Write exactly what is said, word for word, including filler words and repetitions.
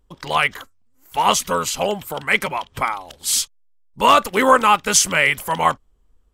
looked like Foster's Home for Make-A-Up Pals. But we were not dismayed from our